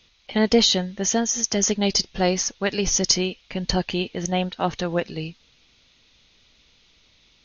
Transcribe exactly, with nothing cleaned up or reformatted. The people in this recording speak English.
In addition, the census-designated place Whitley City, Kentucky is named after Whitley.